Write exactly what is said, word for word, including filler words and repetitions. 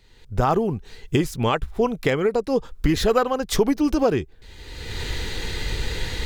দারুণ! এই স্মার্টফোন ক্যামেরাটা তো পেশাদার মানের ছবি তুলতে পারে।